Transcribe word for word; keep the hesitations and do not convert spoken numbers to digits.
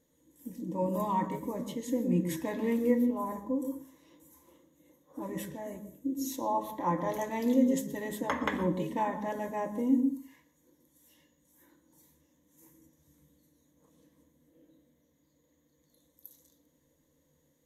दोनों आटे को अच्छे से मिक्स कर लेंगे फ्लावर को। अब इसका एक सॉफ्ट आटा लगाएंगे, जिस तरह से अपन रोटी का आटा लगाते हैं।